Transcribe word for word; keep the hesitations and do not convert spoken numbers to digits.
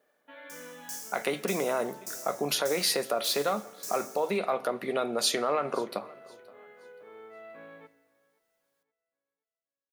Aquell primer any aconsegueix ser tercera al podi al Campionat nacional en ruta.